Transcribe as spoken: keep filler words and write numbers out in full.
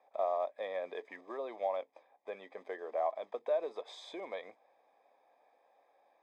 Uh, and if you really want it, then you can figure it out. And, but that is assuming